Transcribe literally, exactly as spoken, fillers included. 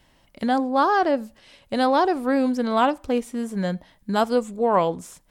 In a lot of in a lot of rooms, in a lot of places, in a lot of worlds,